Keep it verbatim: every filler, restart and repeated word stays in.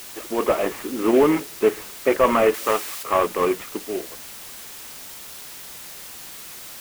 Es wurde als Sohn des Bäckermeisters Karl Deutsch geboren.